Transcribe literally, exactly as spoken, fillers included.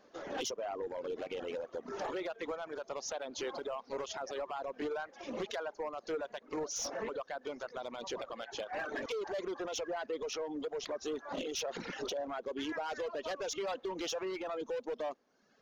és a beállóval vagyok legelégedetebb. A végjátékban említetted a szerencsét, hogy a Orosháza javára billent. Mi kellett volna tőletek plusz, hogy akár döntetlenre mentsétek a meccset? Két legrutinásebb játékosom, Dobos Laci és a Csermák Gabi hibázott. Egy hetes kihagytunk, és a végén, amikor ott volt a